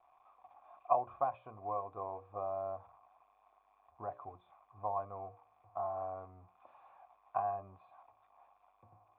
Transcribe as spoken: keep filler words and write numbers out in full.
old-fashioned world of uh, records, vinyl, um, and